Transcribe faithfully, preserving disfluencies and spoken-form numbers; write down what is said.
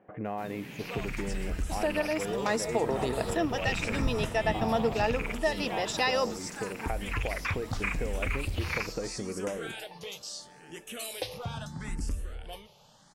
ninety just could have been. Stai de lei mai sporurile. Sâmbătă și duminică, dacă mă duc la lucru, dă liber și ai opt. Sort of hadn't quite clicked until I think this conversation with Rose.